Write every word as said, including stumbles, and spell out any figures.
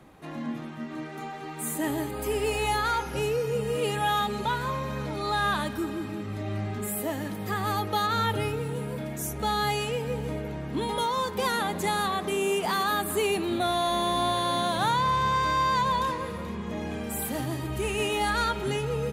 Setiap irama lagu serta baris baik moga jadi azimat. Setiap